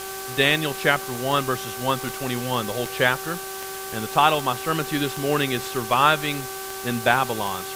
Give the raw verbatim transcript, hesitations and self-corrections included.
Daniel chapter one, verses one through twenty-one, the whole chapter. And the title of my sermon to you this morning is Surviving in Babylon.